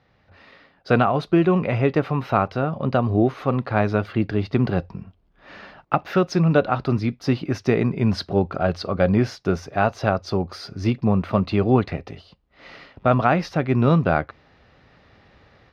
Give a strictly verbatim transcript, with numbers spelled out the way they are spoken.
Seine Ausbildung erhält er vom Vater und am Hof von Kaiser Friedrich der Dritte. Ab vierzehnhundertachtundsiebzig ist er in Innsbruck als Organist des Erzherzogs Sigmund von Tirol tätig. Beim Reichstag in Nürnberg